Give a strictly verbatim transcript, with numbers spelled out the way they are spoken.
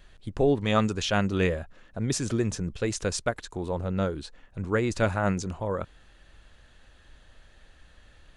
He pulled me under the chandelier, and Missus Linton placed her spectacles on her nose and raised her hands in horror.